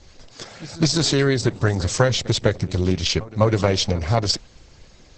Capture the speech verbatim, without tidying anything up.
This is a series that brings a fresh perspective to leadership, motivation and how to